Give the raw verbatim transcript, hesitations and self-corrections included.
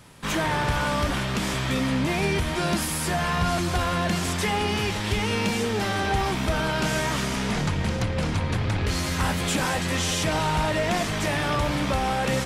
Drown beneath the sound, but it's taking over. I've tried to shut it down, but it